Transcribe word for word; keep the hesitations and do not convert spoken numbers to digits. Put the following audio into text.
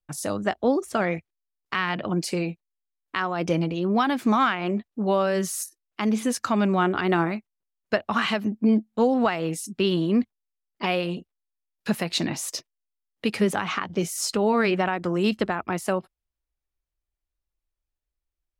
ourselves that also add onto our identity. One of mine was, and this is a common one, I know, but I have always been a perfectionist because I had this story that I believed about myself